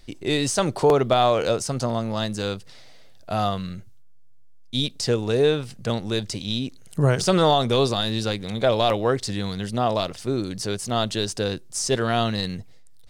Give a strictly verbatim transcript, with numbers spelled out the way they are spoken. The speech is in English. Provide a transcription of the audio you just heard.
some quote about uh, something along the lines of, um, eat to live, don't live to eat. Right. Or something along those lines. He's like, we got a lot of work to do and there's not a lot of food. So it's not just a sit around and